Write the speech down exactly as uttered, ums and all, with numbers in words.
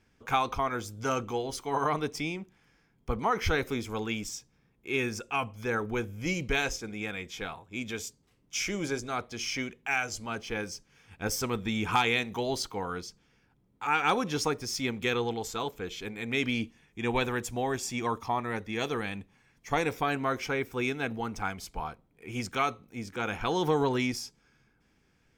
Kyle Connor's the goal scorer on the team, but Mark Scheifele's release is up there with the best in the N H L. He just chooses not to shoot as much as as some of the high-end goal scorers. I, I would just like to see him get a little selfish and, and maybe, you know, whether it's Morrissey or Connor at the other end, trying to find Mark Scheifele in that one-time spot. He's got he's got a hell of a release.